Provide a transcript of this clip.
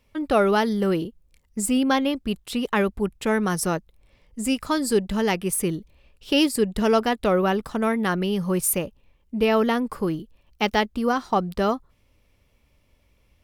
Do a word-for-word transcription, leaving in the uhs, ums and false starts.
তৰোৱাল লৈ, যি মানে পিতৃ আৰু পুত্ৰৰ মাজত যিখন যুদ্ধ লাগিছিল, সেই যুদ্ধ লগা তৰোৱালখনৰ নামেই হৈছে দেও লাঙখুই, এটা তিৱা শব্দ